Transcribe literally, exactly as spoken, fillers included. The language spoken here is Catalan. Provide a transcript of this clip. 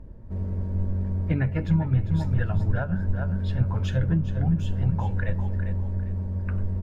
En aquests moments de la murada se'n conserven punts en concret.